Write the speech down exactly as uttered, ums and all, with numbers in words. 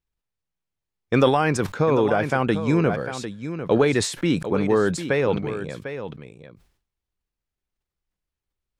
In the lines of code, I found a universe, a way to speak when words failed me.